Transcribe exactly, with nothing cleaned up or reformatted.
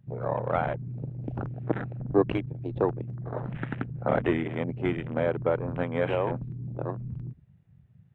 We're all right. We'll keep him, he told me. Uh, did he indicate he's mad about anything else? No, no.